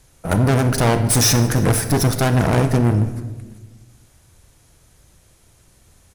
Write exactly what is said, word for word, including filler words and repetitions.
anderen Glauben zu schenken, öffne doch deine eigenen.